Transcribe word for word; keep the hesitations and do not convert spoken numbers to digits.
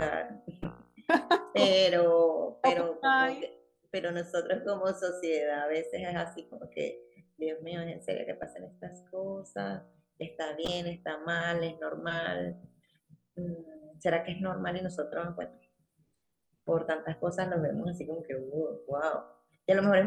pero, pero, pero nosotros como sociedad a veces es así como que, Dios mío, ¿es en serio que pasan estas cosas? ¿Está bien? ¿Está mal? ¿Es normal? ¿Será que es normal? Y nosotros, bueno, por tantas cosas nos vemos así como que, wow. Y a lo mejor es